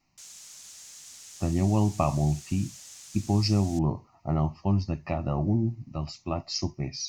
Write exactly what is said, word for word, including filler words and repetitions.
Talleu el pa molt fi i poseu-lo en el fons de cada un dels plats sopers.